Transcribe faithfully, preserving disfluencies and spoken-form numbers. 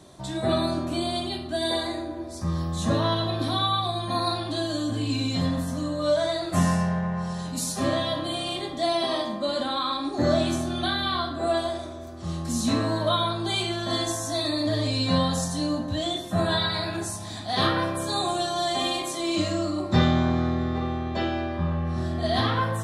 Drunk in your Benz, driving home under the influence. You scared me to death, but I'm wasting my breath, 'cause you only listen to your stupid friends. I don't relate to you. I